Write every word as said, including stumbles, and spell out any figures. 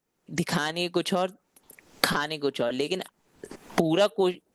दिखाने कुछ और खाने कुछ और, लेकिन पूरा